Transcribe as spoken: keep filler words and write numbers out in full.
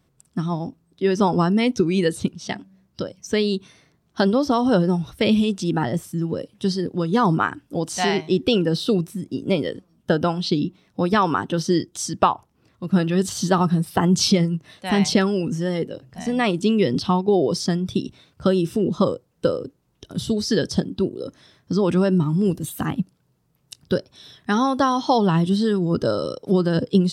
然后有一种完美主义的倾向。对，所以很多时候会有一种非黑即白的思维，就是我要嘛我吃一定的数字以内的的东西，我要嘛就是吃爆，我可能就会吃到可能三千三千五之类的，可是那已经远超过我身体可以负荷的、呃、舒适的程度了，可是我就会盲目的塞。对，然后到后来就是我的我的饮